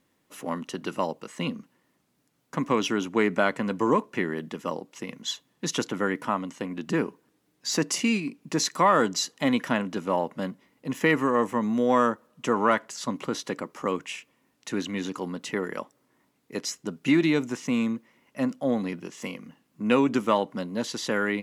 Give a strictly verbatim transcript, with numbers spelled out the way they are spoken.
form to develop a theme. Composers way back in the Baroque period developed themes. It's just a very common thing to do. Satie discards any kind of development in favor of a more direct, simplistic approach to his musical material. It's the beauty of the theme and only the theme. No development necessary,